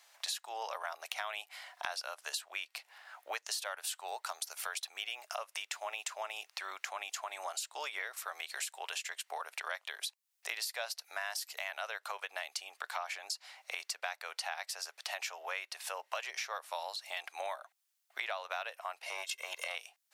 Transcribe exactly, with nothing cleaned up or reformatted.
to school around the county as of this week. With the start of school comes the first meeting of the twenty twenty through twenty twenty-one school year for Meeker School District's Board of Directors. They discussed masks and other covid nineteen precautions, a tobacco tax as a potential way to fill budget shortfalls, and more. Read all about it on page eight A.